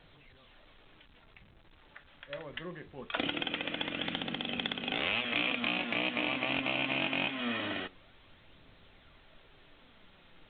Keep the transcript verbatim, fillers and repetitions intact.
Evo drugi put.